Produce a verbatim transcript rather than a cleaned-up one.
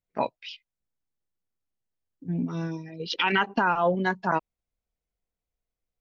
top. Mas a Natal, Natal.